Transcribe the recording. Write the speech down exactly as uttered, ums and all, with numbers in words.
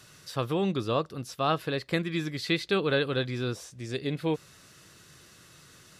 Verwirrung gesorgt. Und zwar, vielleicht kennt ihr diese Geschichte oder, oder dieses, diese Info.